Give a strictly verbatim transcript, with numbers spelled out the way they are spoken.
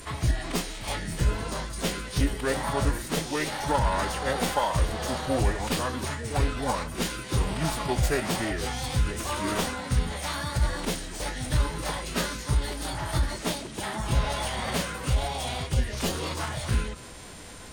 Get ready for the freeway drive at five with your boy on ninety-two point one, the musical teddy bear. Let's get it.